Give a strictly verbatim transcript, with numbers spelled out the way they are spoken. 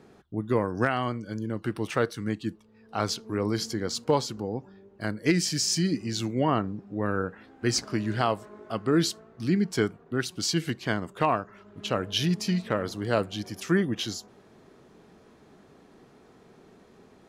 would go around, and you know, people try to make it as realistic as possible. And A C C is one where basically you have a very limited, very specific kind of car, which are G T cars. We have G T three, which is